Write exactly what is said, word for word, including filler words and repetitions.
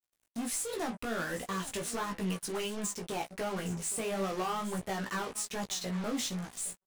You've seen a bird, after flapping its wings to get going, to sail along with them outstretched and motionless.